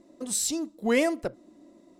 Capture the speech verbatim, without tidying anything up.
cinquenta